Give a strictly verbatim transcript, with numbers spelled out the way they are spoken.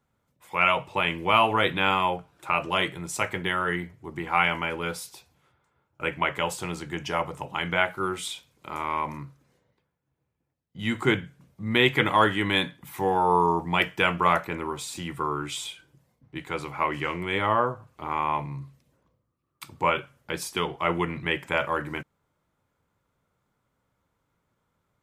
flat out playing well right now. Todd Light in the secondary would be high on my list. I think Mike Elston does a good job with the linebackers. Um, you could make an argument for Mike Denbrock and the receivers because of how young they are. Um, but I still, I wouldn't make that argument.